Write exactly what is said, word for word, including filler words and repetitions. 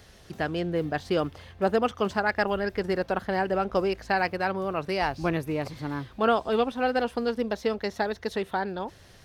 y también de inversión. Lo hacemos con Sara Carbonell, que es directora general de Banco Vic. Sara, ¿qué tal? Muy buenos días. Buenos días, Susana. Bueno, hoy vamos a hablar de los fondos de inversión, que sabes que soy fan, ¿no?